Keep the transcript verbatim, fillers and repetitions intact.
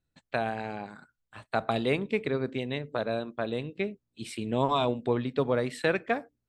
hasta, hasta Palenque, creo que tiene parada en Palenque, y si no, a un pueblito por ahí cerca.